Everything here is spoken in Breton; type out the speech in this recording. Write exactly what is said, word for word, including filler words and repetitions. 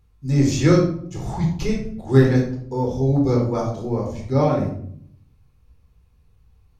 Ne viot c'hwi ket gwelet oc'h ober war-dro ar vugale.